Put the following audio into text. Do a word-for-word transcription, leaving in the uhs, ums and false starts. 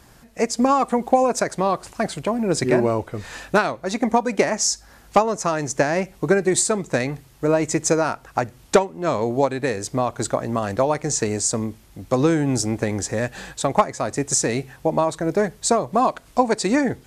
It's Mark from Qualitex. Mark, thanks for joining us again. You're welcome. Now, as you can probably guess, Valentine's Day, we're going to do something related to that. I don't know what it is Mark has got in mind. All I can see is some balloons and things here, so I'm quite excited to see what Mark's going to do. So, Mark, over to you.